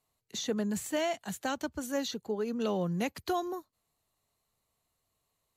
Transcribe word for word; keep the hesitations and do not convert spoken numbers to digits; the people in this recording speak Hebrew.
שמנסה, הסטארט-אפ הזה שקוראים לו נקטום,